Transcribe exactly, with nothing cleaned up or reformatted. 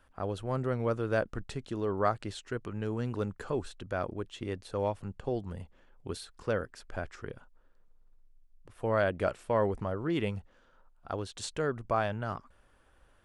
I was wondering whether that particular rocky strip of New England coast about which he had so often told me was Clerix Patria. Before I had got far with my reading, I was disturbed by a knock.